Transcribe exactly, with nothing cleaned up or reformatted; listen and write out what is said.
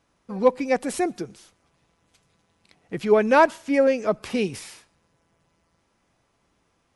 looking at the symptoms. If you are not feeling a peace,